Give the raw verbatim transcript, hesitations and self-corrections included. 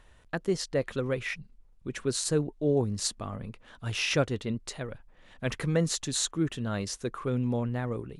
At this declaration, which was so awe-inspiring, I shuddered in terror, and commenced to scrutinize the crone more narrowly.